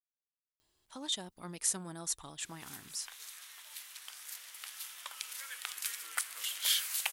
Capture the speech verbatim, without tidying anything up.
Polish up or make someone else polish my arms.